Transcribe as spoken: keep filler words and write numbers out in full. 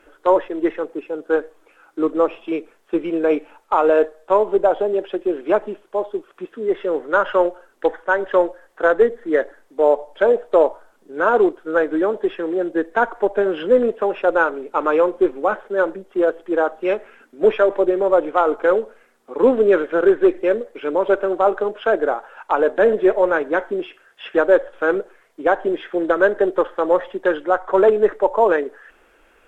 sto osiemdziesiąt tysięcy ludności cywilnej, ale to wydarzenie przecież w jakiś sposób wpisuje się w naszą powstańczą tradycję, bo często naród znajdujący się między tak potężnymi sąsiadami, a mający własne ambicje i aspiracje, musiał podejmować walkę również z ryzykiem, że może tę walkę przegra, ale będzie ona jakimś świadectwem, jakimś fundamentem tożsamości też dla kolejnych pokoleń.